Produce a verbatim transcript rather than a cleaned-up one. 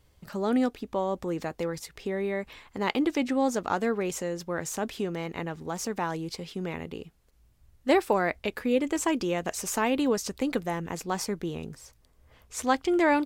Colonial people believed that they were superior and that individuals of other races were subhuman and of lesser value to humanity. Therefore, it created this idea that society was to think of them as lesser beings. Selecting their own